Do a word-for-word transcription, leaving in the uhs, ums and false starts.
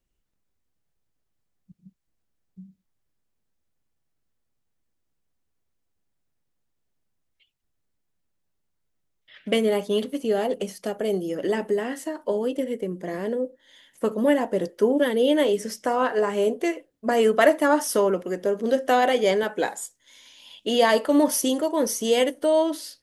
Vender aquí en el festival, eso está prendido. La plaza hoy desde temprano fue como la apertura, nena, y eso estaba, la gente, Valledupar estaba solo, porque todo el mundo estaba allá en la plaza. Y hay como cinco conciertos